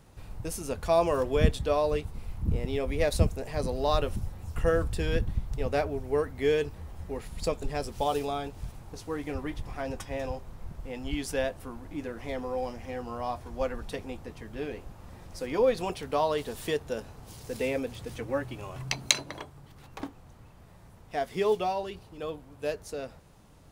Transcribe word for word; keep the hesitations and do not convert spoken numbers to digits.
This is a comma or wedge dolly, and you know, if you have something that has a lot of curve to it, you know, that would work good. Or if something has a body line, that's where you're going to reach behind the panel and use that for either hammer on or hammer off or whatever technique that you're doing. So you always want your dolly to fit the, the damage that you're working on. Have heel dolly, you know, that's a